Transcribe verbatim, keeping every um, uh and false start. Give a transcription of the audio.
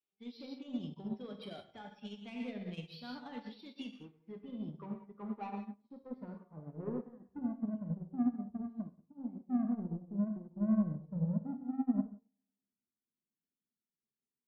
资深电影工作者，早期担任美商二十世纪福斯电影公司公关，是不少好莱坞大片宣传的重要推手，后来进入了中国电影从一方面。